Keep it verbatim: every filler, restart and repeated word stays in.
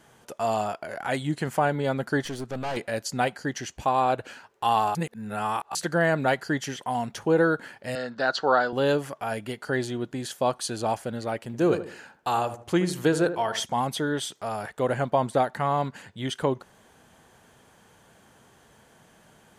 Uh, I you can find me on the Creatures of the Night. It's Night Creatures Pod on Instagram, Night Creatures on Twitter, and that's where I live. I get crazy with these fucks as often as I can do it. Uh, please visit our sponsors. Uh, go to hemp bombs dot com. Use code